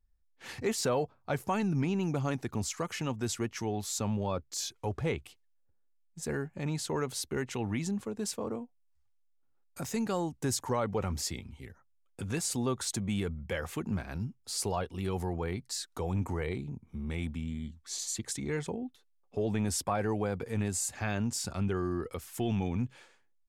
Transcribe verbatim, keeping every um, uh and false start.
If so, I find the meaning behind the construction of this ritual somewhat opaque. Is there any sort of spiritual reason for this photo? I think I'll describe what I'm seeing here. This looks to be a barefoot man, slightly overweight, going gray, maybe sixty years old, holding a spider web in his hands under a full moon.